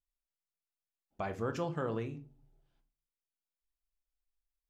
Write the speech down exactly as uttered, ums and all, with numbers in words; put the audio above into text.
by Virgil Hurley,